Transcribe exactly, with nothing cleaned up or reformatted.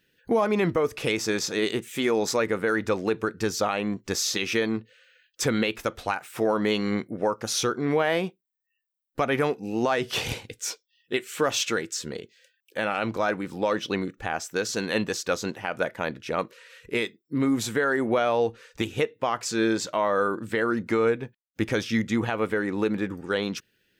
Well, I mean, in both cases, it feels like a very deliberate design decision to make the platforming work a certain way, but I don't like it. It frustrates me. And I'm glad we've largely moved past this, and, and this doesn't have that kind of jump. It moves very well. The hitboxes are very good because you do have a very limited range.